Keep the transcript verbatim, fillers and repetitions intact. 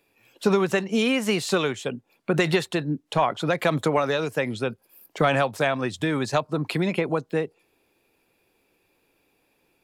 So there was an easy solution, but they just didn't talk. So that comes to one of the other things that try and help families do is help them communicate what they,